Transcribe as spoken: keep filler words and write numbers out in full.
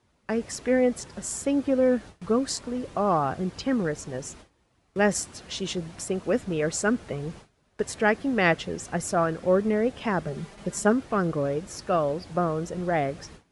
I experienced a singular ghostly awe and timorousness, lest she should sink with me or something. But striking matches, I saw an ordinary cabin, with some fungoids, skulls, bones, and rags,